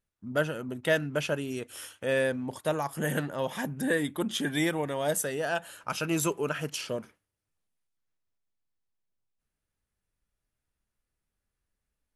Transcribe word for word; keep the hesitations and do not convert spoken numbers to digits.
بش... كان بشري آه، مختل عقليا او حد يكون شرير ونوايا سيئة عشان يزقه ناحية الشر.